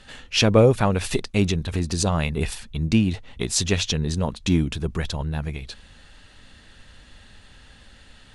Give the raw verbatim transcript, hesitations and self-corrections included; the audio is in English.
Chabot found a fit agent of his design if, indeed, its suggestion is not due to the Breton Navigate.